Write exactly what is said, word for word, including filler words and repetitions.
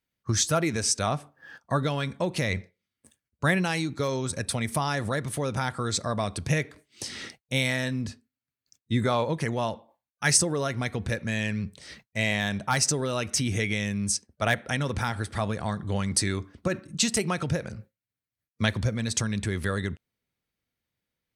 who study this stuff are going, okay, Brandon Ayuk goes at twenty-five right before the Packers are about to pick. And you go, okay, well, I still really like Michael Pittman and I still really like T. Higgins, but I, I know the Packers probably aren't going to, but just take Michael Pittman. Michael Pittman has turned into a very good